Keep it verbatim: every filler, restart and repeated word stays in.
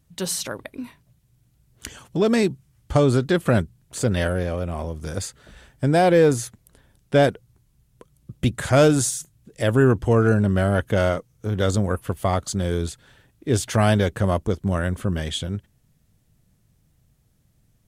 disturbing. Well, let me pose a different scenario in all of this, and that is that because every reporter in America who doesn't work for Fox News is trying to come up with more information,